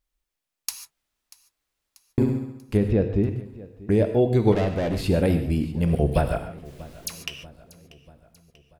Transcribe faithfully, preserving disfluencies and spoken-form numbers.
Kete atĩ rĩrĩa ũngĩgũra ngari cia raithi nĩ Mombatha.